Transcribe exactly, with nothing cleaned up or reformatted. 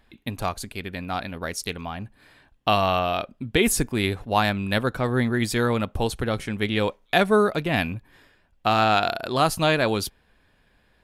intoxicated and not in the right state of mind. Uh, basically, why I'm never covering ReZero in a post-production video ever again. Uh, last night I was